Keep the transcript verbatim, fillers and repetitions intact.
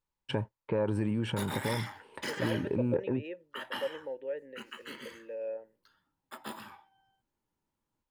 كريزوليوشن، انت فاهم. انت عارف ال ال بتفكرني ال بايه؟ بتفكرني بموضوع ان ال ال ال